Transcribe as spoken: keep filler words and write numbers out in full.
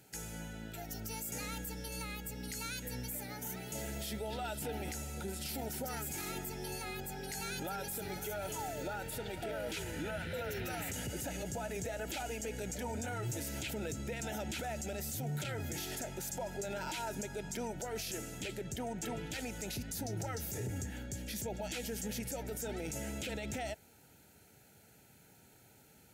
She gon' lie to me, cause it's true firm. Lie to me, girl, lie to me, girl. Look, look, look. The type of body that'll probably make a dude nervous. From the dam in her back, man, it's too curvish. Type of sparkle in her eyes, make a dude worship. Make a dude do anything, she too worth it. She spoke my interest when she talking to me. Play that cat.